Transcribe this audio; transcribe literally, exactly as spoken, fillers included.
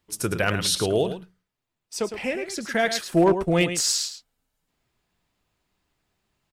to the damage scored. So, so Panic subtracts four points